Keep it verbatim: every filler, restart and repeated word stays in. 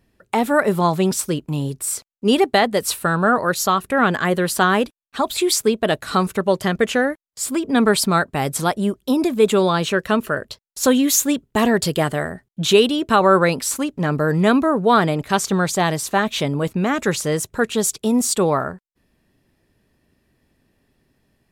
Ever-evolving sleep needs. Need a bed that's firmer or softer on either side? Helps you sleep at a comfortable temperature? Sleep Number Smart Beds let you individualize your comfort, so you sleep better together. J D Power ranks Sleep Number number one in customer satisfaction with mattresses purchased in-store.